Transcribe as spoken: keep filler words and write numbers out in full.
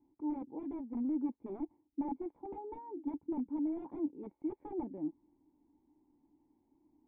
स्क्लेप अर्डारजों लोगोसे मोनसे समायना गिफ्ट मोनफानायाव आं एसे सोलादों।